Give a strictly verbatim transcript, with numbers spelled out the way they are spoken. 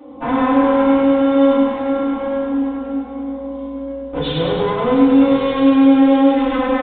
أشهد أن لا